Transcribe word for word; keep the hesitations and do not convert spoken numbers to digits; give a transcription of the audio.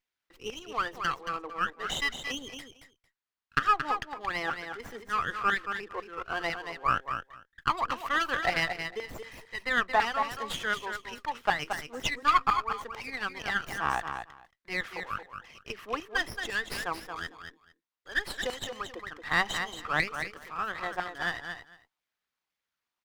If anyone is not willing to work, they should eat. I want to point out that this is not referring to people who are unable to work. I want to further add this, that there are battles and struggles people face which are not always apparent on the outside. Therefore, if we must judge someone, let us judge them with the compassion and grace that the Father has on us.